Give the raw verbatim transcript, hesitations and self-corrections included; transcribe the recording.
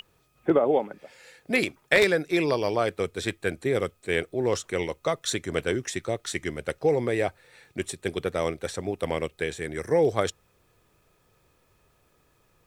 Hyvää huomenta. Niin, eilen illalla laitoitte sitten tiedotteen ulos kello kaksikymmentäyksi kaksikymmentäkolme ja nyt sitten kun tätä on tässä muutamaan otteeseen jo rouhaistu,